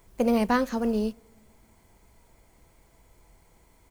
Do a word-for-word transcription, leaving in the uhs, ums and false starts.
เป็นยังไงบ้างคะวันนี้